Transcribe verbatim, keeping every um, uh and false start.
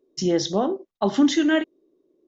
Si és bo, el funcionari